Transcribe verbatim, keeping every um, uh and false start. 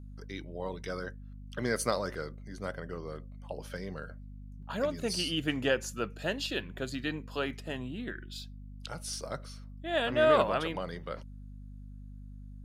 the eight war altogether. I mean, it's not like a he's not going to go to the Hall of Fame or. I don't Indians. think he even gets the pension because he didn't play ten years. That sucks. Yeah, I mean, no, he made a bunch I mean, of money, but